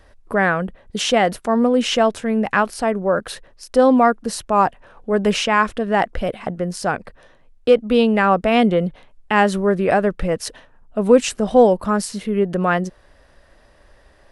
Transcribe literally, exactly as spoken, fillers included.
ground. The sheds, formerly sheltering the outside works, still marked the spot where the shaft of that pit had been sunk, it being now abandoned, as were the other pits, of which the whole constituted the mine's